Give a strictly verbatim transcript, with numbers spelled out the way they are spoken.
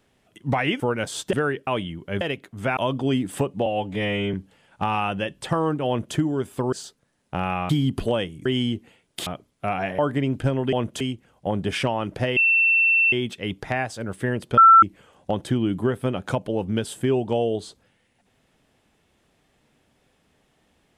by for an aesthetic, very value, a aesthetic, ugly football game uh, that turned on two or three uh, key plays. Three uh, uh, targeting penalty on T on Deshaun Page, a pass interference penalty on Tulu Griffin, a couple of missed field goals.